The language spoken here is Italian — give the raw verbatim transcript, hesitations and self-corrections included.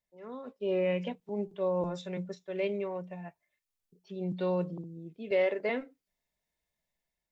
No, che che appunto sono in questo legno tra tinto di di verde